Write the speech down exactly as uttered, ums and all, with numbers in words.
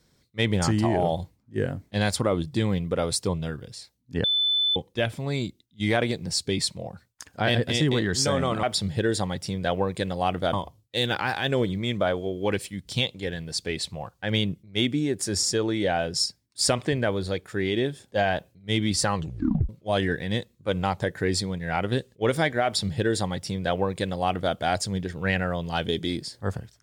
maybe not to, to all. Yeah. And that's what I was doing, but I was still nervous. Yeah. So definitely, you got to get in the space more. I, and, I see and, what you're saying. No, no, no. I have some hitters on my team that weren't getting a lot of that. Oh. And I, I know what you mean by, well, what if you can't get in the space more? I mean, maybe it's as silly as something that was like creative that maybe sounds while you're in it, but not that crazy when you're out of it. What if I grabbed some hitters on my team that weren't getting a lot of at-bats and we just ran our own live A Bs? Perfect.